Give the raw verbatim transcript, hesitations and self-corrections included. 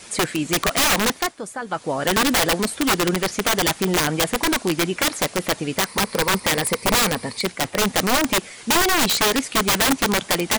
fisico e ha un effetto salvacuore, lo rivela uno studio dell'Università della Finlandia, secondo cui dedicarsi a questa attività quattro volte alla settimana per circa trenta minuti diminuisce il rischio di eventi e mortalità